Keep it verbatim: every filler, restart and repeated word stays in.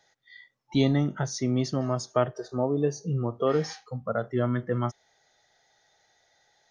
Tienen asimismo más partes móviles y motores comparativamente más